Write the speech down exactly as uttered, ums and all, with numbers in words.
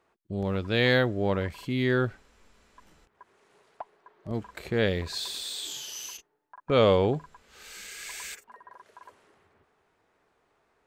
Water there, water here. Okay, so...